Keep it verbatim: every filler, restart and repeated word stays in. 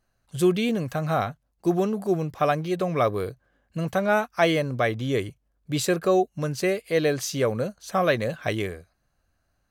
जुदि नोंथांहा गुबुन गुबुन फालांगि दंब्लाबो, नोंथाङा आयेन बायदियै बिसोरखौ मोनसे एल.एल.सी. आवनो सालायनो हायो।